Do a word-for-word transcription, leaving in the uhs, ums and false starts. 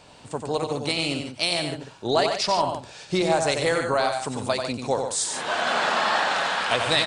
for political gain, and, like Trump, he has a hair graft from a Viking corpse. I think.